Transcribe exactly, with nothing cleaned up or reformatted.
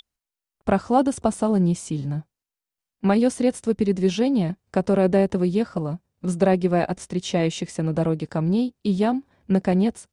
Прохлада спасала не сильно. Мое средство передвижения, которое до этого ехало, вздрагивая от встречающихся на дороге камней и ям, наконец,